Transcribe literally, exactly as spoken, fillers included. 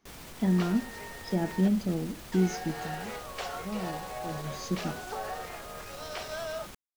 Emma, que a bientôt dix-huit ans, alors elle se bat.